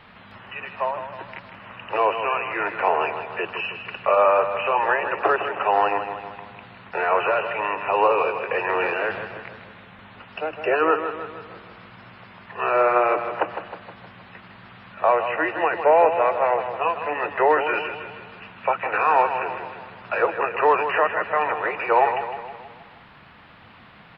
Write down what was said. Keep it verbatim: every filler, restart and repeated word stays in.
Unit calling? No, it's not a unit calling. It's uh, some random person calling, and I was asking hello if anyone there. God damn it. Uh, I was freezing my balls off. I was knocking on the doors of this fucking house, and I opened the door of the truck. I found the radio.